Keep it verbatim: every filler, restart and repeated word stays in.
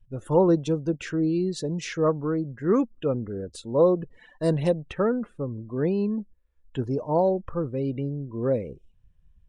The foliage of the trees and shrubbery drooped under its load and had turned from green to the all-pervading gray.